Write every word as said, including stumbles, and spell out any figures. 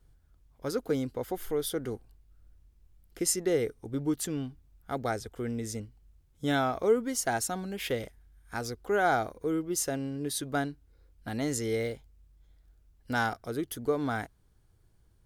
ɔdze kɔ nyimpa fofor so do kesi dɛ obi botum abɔ adzekor no dzin. Nyia ɔrebisa asɛm no hwɛ adzekor a ɔrebisa no suban na ne ndzeyɛɛ, na ɔdze to gua ma